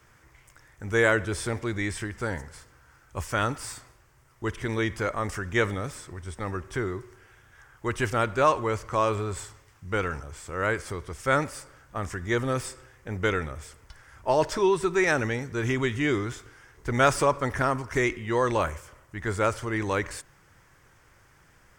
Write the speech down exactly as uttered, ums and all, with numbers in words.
And they are just simply these three things. Offense, which can lead to unforgiveness, which is number two, which if not dealt with causes bitterness, all right? So it's offense, unforgiveness, and bitterness. All tools of the enemy that he would use to mess up and complicate your life, because that's what he likes